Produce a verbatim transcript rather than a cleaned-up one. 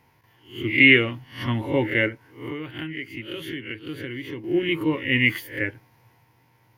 Su tío, John Hooker, fue bastante exitoso y prestó servicio público en Exeter.